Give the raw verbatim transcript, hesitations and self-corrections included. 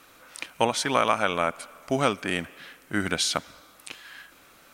olla sillä lähellä, että puheltiin yhdessä